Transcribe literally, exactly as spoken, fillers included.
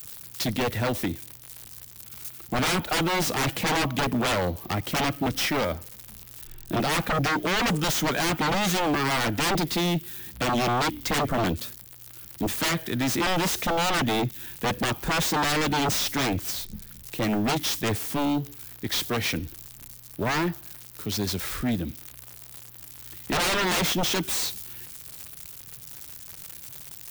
to get healthy. Without others, I cannot get well. I cannot mature. And I can do all of this without losing my identity and unique temperament. In fact, it is in this community that my personality and strengths can reach their full expression. Why? Because there's a freedom. In our relationships,